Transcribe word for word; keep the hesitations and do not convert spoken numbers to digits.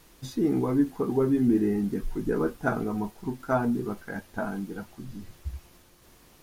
Nshingwabikorwa b'Imirenge kujya batanga amakuru kandi bakayatangira ku gihe.